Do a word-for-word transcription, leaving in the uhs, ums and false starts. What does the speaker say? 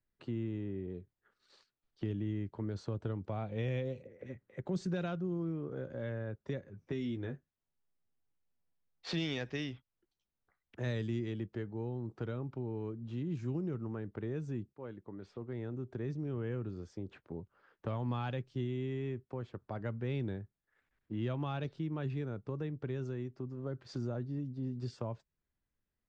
que, que ele começou a trampar. É, é, é considerado é, T- TI, né? Sim, a T I. É, ele, ele pegou um trampo de júnior numa empresa e, pô, ele começou ganhando três mil euros, assim, tipo. Então é uma área que, poxa, paga bem, né? E é uma área que, imagina, toda empresa aí, tudo vai precisar de, de, de software.